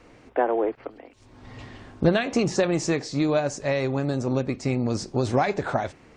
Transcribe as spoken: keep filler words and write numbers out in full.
got away from me. The nineteen seventy-six U S A Women's Olympic team was, was right to cry.